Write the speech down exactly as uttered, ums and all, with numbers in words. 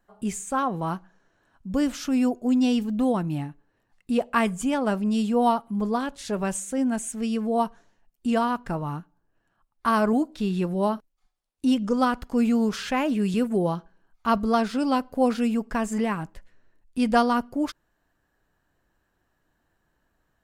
и Савва, бывшую у ней в доме, и одела в нее младшего сына своего Иакова, а руки его и гладкую шею его обложила кожею козлят и дала кушать